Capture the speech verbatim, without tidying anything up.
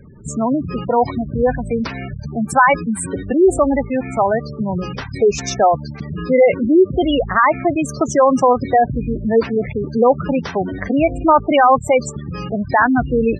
ist noch nicht die trockenen Tücher sind. Und zweitens der Preis, den man dafür zahlt, noch nicht feststeht. Für eine weitere heikle Diskussion sorgen dürfen die mögliche Lockerung vom Kriegsmaterialgesetz und dann natürlich